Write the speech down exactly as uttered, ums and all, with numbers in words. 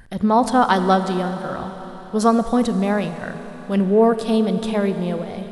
At Malta I loved a young girl, was on the point of marrying her, when war came and carried me away.